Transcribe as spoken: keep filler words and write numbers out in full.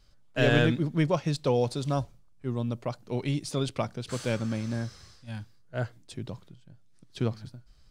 Yeah, um, we, we've got his daughters now who run the practice, or he still is practice, but they're the main. Uh, yeah, yeah, two doctors. Yeah, two doctors there.